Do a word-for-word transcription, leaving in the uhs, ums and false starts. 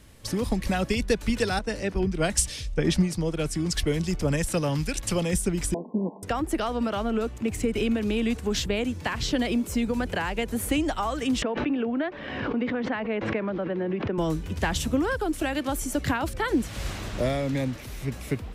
Besuch. Und genau dort bei den Läden eben unterwegs, da ist mein Moderationsgespöntchen Vanessa Lander. Vanessa, wie sieht es? Ganz egal, wo man anschaut, man sieht immer mehr Leute, die schwere Taschen im Zeug tragen. Das sind alle in Shopping-Laune. Und ich würde sagen, jetzt gehen wir da den Leuten mal in die Tasche schauen und fragen, was sie so gekauft haben. Äh, wir haben für, für